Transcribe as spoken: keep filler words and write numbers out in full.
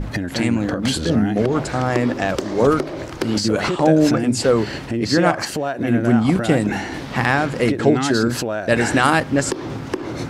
entertainment purposes. You spend right? more time at work than you so do at home, and so and you if you're not, I mean, when you can have a culture nice that is not necessarily